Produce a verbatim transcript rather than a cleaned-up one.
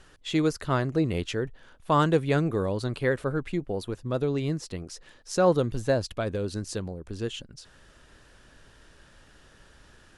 She was kindly natured, fond of young girls, and cared for her pupils with motherly instincts seldom possessed by those in similar positions.